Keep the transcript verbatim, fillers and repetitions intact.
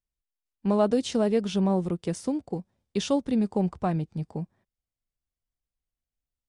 Молодой человек сжимал в руке сумку и шел прямиком к памятнику.